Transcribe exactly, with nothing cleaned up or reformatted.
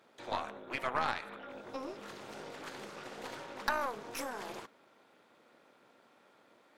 Squad, we've arrived. Mm-hmm. Oh, good.